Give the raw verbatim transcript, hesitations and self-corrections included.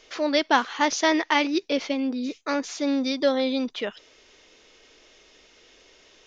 Fondé par Hasan Ali Efendi, un Sindi d'origine turque.